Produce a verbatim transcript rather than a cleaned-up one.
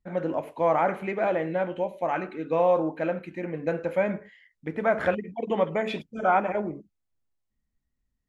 اجمد الافكار. عارف ليه بقى؟ لانها بتوفر عليك ايجار وكلام كتير من ده، انت فاهم. بتبقى تخليك برضه ما تبيعش بسعر عالي قوي.